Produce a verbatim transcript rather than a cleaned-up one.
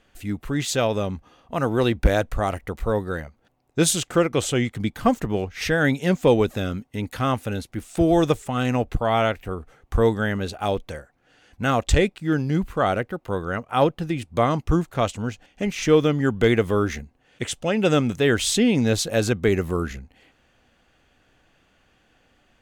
if you pre-sell them on a really bad product or program. This is critical so you can be comfortable sharing info with them in confidence before the final product or program is out there. Now, take your new product or program out to these bomb-proof customers and show them your beta version. Explain to them that they are seeing this as a beta version.